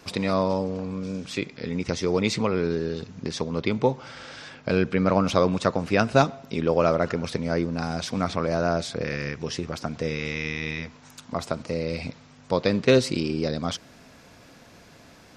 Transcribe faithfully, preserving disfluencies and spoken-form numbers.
Hemos tenido un, sí, el inicio ha sido buenísimo, el, el segundo tiempo. El primer gol nos ha dado mucha confianza y luego la verdad que hemos tenido ahí unas, unas oleadas eh, pues sí, bastante, bastante potentes y además